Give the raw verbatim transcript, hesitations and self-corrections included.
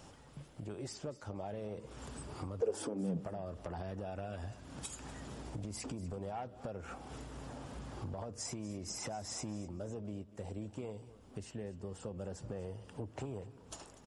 जो इस वक्त हमारे मदरसों में पढ़ा और पढ़ाया जा रहा है, जिसकी बुनियाद पर बहुत सी सियासी मजहबी तहरीकें पिछले दो सौ बरस में उठी हैं,